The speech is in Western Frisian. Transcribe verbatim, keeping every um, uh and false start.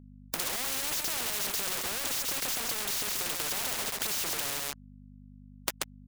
De oanjefte en eventuele oare fertikke fan it ûndersyk wurde bewarre op it plysjeburo.